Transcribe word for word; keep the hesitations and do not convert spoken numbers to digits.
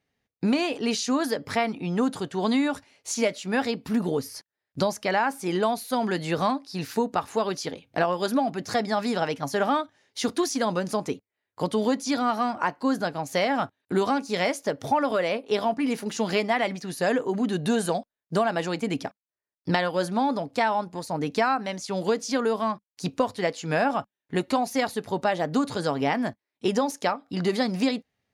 Mais les choses prennent une autre tournure si la tumeur est plus grosse. Dans ce cas-là, c'est l'ensemble du rein qu'il faut parfois retirer. Alors heureusement, on peut très bien vivre avec un seul rein, surtout s'il est en bonne santé. Quand on retire un rein à cause d'un cancer, le rein qui reste prend le relais et remplit les fonctions rénales à lui tout seul au bout de deux ans, dans la majorité des cas. Malheureusement, dans quarante pour cent des cas, même si on retire le rein qui porte la tumeur, le cancer se propage à d'autres organes, et dans ce cas, il devient une véritable